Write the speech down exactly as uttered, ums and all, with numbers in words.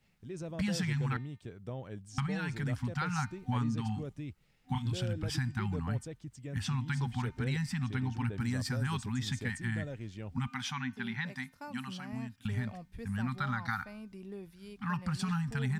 les avantages économiques dont elle dispose et leur capacité à les exploiter. Cuando se le presenta a uno, ¿eh? Eso lo tengo por experiencia y lo tengo por experiencia de otro. Dice que eh, una persona inteligente, yo no soy muy inteligente, me nota en la cara. Pero las personas inteligentes